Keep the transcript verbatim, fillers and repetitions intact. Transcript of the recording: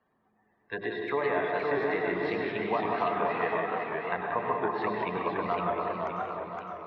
The destroyer assisted in sinking one cargo ship and probably sinking of another.